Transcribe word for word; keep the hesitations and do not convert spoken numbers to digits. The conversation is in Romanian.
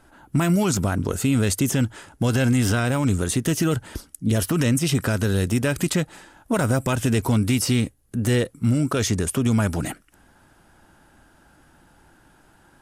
Mai mulți bani vor fi investiți în modernizarea universităților, iar studenții și cadrele didactice vor avea parte de condiții de muncă și de studiu mai bune.